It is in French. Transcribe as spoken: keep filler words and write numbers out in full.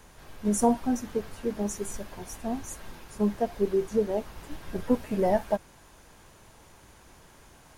Les emprunts effectués dans ces circonstances sont appelés directs ou populaires par